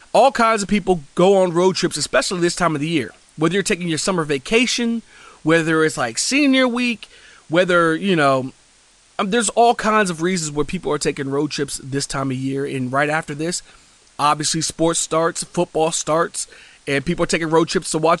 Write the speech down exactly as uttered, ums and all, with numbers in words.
All kinds of people go on road trips, especially this time of the year. Whether you're taking your summer vacation, whether it's like senior week, whether, you know, um, there's all kinds of reasons where people are taking road trips this time of year. And right after this, obviously sports starts, football starts, and people are taking road trips to watch